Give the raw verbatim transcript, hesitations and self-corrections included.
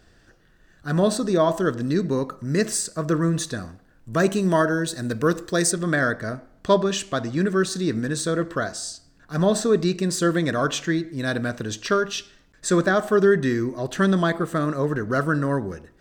I'm also the author of the new book, Myths of the Runestone, Viking Martyrs and the Birthplace of America, published by the University of Minnesota Press. I'm also a deacon serving at Arch Street United Methodist Church, so without further ado, I'll turn the microphone over to Reverend Norwood.